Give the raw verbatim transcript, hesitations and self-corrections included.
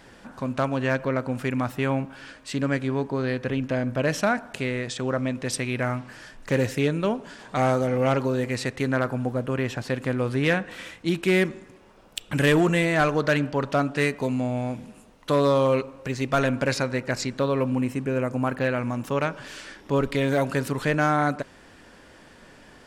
Contamos ya con la confirmación, si no me equivoco, de treinta empresas que seguramente seguirán creciendo a lo largo de que se extienda la convocatoria y se acerquen los días, y que reúne algo tan importante como todas las principales empresas de casi todos los municipios de la comarca de la Almanzora, porque aunque en Zurgena